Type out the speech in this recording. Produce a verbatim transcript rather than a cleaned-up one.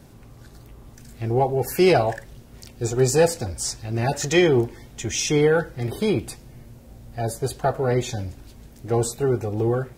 And what we'll feel is resistance, and that's due to shear and heat as this preparation goes through the Luer